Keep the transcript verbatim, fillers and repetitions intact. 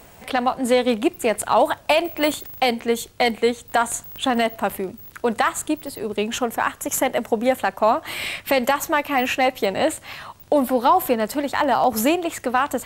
Klamottenserie gibt es jetzt auch. Endlich, endlich, endlich das Jeanette-Parfüm. Und das gibt es übrigens schon für achtzig Cent im Probierflakon, wenn das mal kein Schnäppchen ist. Und worauf wir natürlich alle auch sehnlichst gewartet